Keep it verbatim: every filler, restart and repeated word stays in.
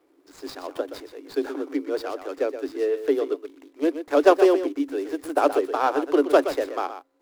只是想要赚钱而已，所以他们并没有想要调降这些费用的比例，因为调降费用比例者也是自打嘴巴，他就不能赚钱嘛。